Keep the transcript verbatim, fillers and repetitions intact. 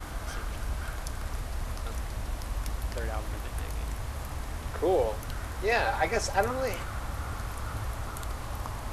Third album I've been digging. Cool. Yeah, I guess I don't really.